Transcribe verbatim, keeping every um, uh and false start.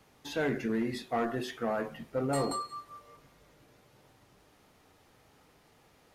Surgeries are described below.